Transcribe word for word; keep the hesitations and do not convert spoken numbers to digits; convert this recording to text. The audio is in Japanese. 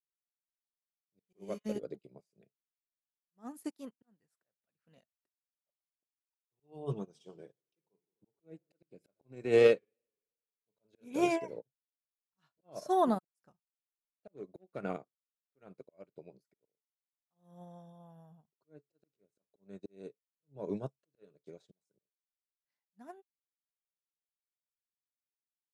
転がったりええ。はできますね。満席なんですか？やっぱり船って。どうなんでしょうね。結構僕が行った時は雑魚寝で感じだったんでええ。すけど、あ、まあ、そうなんすか。多分豪華なプランとかあると思うんですけど、ああ。僕が行った時は雑魚寝で、まあ、埋まってたような気がしますね。なん